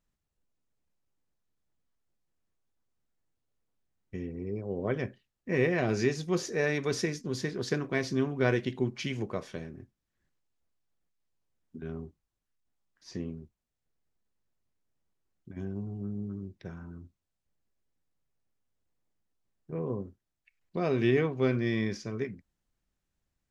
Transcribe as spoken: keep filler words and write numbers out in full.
É, olha, é, às vezes você, é, vocês, vocês, você não conhece nenhum lugar aí que cultiva o café, né? Não, sim. Ah, tá. Oh, valeu, Vanessa. Legal.